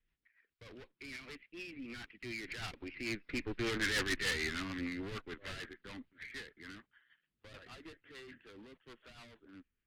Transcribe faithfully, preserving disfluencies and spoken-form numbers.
But, you know, it's easy not to do your job. We see people doing it every day, you know. I mean, you work with guys that don't do shit, you know. But I get paid to look for fouls and